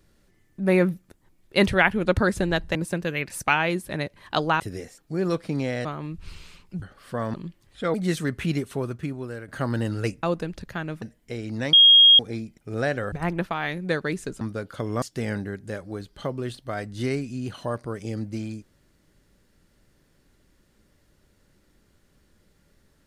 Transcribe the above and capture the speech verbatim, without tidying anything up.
they have interacted with a person that they that they despise, and it allows to this. We're looking at um, from so we just repeat it for the people that are coming in late. Allow them to kind of a nineteen oh eight letter magnify their racism. The Columbia Standard that was published by J E Harper, M D.